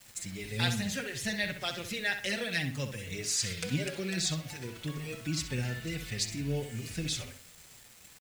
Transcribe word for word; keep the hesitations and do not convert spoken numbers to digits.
Ascensores Cener patrocina R N A en COPE. Es el miércoles once de octubre, víspera de festivo Luz del Sol.